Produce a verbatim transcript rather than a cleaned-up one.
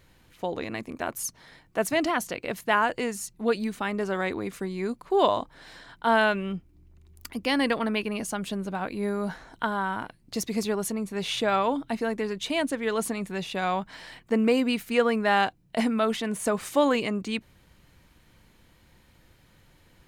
fully. And I think that's that's fantastic. If that is what you find is a right way for you, cool. Um, again, I don't want to make any assumptions about you uh, just because you're listening to the show. I feel like there's a chance if you're listening to the show, then maybe feeling that emotions so fully and deep